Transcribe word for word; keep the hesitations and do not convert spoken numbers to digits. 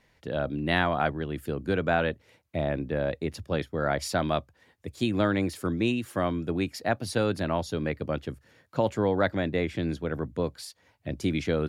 Um, now I really feel good about it, and uh, it's a place where I sum up the key learnings for me from the week's episodes and also make a bunch of cultural recommendations, whatever books and T V shows